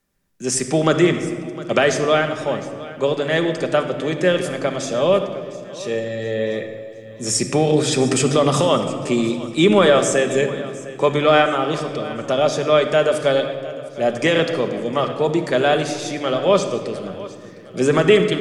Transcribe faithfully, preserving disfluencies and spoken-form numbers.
זה סיפור מדהים, הבעיה שהוא לא היה נכון. גורדון היווד כתב בטוויטר לפני כמה שעות, שזה סיפור שהוא פשוט לא נכון, כי אם הוא היה עושה את זה, קובי לא היה מעריך אותו. המטרה שלו הייתה דווקא לאתגר את קובי, ואומר, קובי קלה לי שישים על הראש באותו זמן. וזה מדהים,